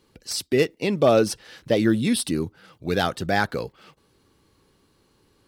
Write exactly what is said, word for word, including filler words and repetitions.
spit and buzz that you're used to without tobacco.